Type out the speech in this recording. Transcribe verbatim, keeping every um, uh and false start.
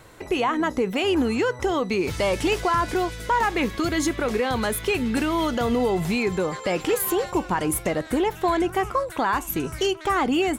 Piar na T V e no YouTube. Tecle quatro para aberturas de programas que grudam no ouvido. Tecle cinco para espera telefônica com classe. E Carisma